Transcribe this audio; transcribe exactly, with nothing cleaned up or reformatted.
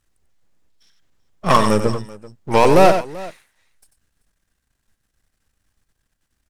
Anladım. Valla